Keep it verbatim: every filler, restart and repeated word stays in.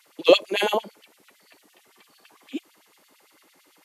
up now.